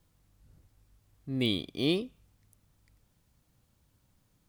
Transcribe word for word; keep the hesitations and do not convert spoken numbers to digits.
你